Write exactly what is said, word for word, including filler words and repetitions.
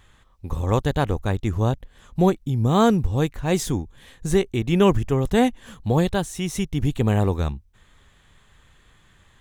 ঘৰত এটা ডকাইতি হোৱাত মই ইমান ভয় খাইছোঁ যে এদিনৰ ভিতৰতে মই এটা C C T V camera লগাম।